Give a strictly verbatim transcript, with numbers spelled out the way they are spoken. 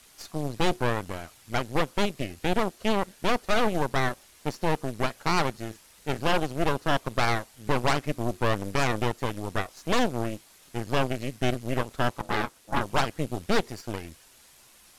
schools they burned down. Like what they did. They don't care. They'll tell you about historically black colleges. As long as we don't talk about the white people who burned them down, they'll tell you about slavery. As long as you did, we don't talk about what white people did to slaves.